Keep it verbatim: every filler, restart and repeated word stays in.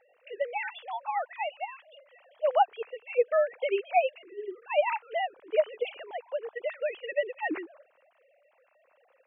to the National Archives. So what piece of paper did he take? I asked him the other day, I'm like, was it the Declaration of Independence?